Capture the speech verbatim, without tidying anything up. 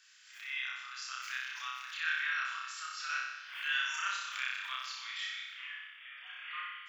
في افغانستان کې حکومت چې راګیا د افغانستان سره د مرستو په ارتباط څه وایي شوي